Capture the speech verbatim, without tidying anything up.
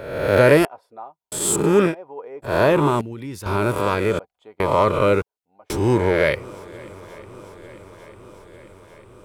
دریں اثنا اسکول میں وہ ایک غیر معمولی ذہانت والے بچے کے طور پر مشہور ہو گئے۔